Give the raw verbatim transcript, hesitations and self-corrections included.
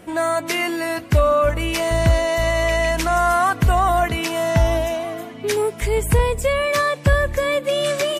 ना दिल तोड़िए ना तोड़िए मुख सजना तो कदी भी